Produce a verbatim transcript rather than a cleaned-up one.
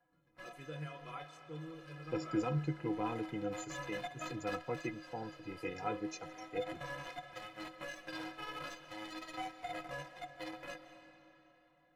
Das gesamte globale Finanzsystem ist in seiner heutigen Form für die Realwirtschaft schädlich.